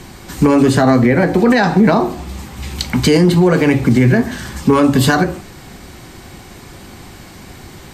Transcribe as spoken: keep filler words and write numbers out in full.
නුවන් තුෂාර වගේ. එතකොට යා කියනවා චේන්ජ් බෝලර් කෙනෙක් විදිහට නුවන් තුෂාර